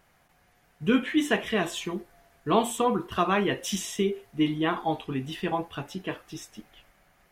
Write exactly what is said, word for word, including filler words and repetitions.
Depuis sa création, l'ensemble travaille à tisser des liens entre les différentes pratiques artistiques.